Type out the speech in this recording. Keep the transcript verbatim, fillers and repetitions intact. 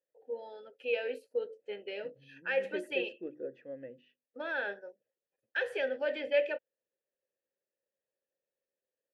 com o que eu escuto, entendeu? Aí, tipo assim... O que você escuta ultimamente? Mano, assim, eu não vou dizer que eu